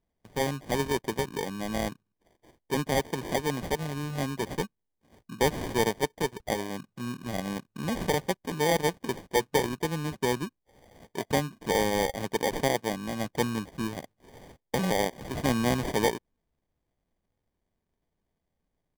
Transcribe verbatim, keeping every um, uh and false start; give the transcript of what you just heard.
فاهم حاجة زي كده، لأن أنا كنت هدخل حاجة مشابهة ليها هندسة، بس رفضت أو يعني مش رفضت اللي هو الرفض التقليدي بالنسبة لي، وكانت آه هتبقى صعبة إن أنا أكمل فيها، آه خصوصا إن أنا مش هلاقي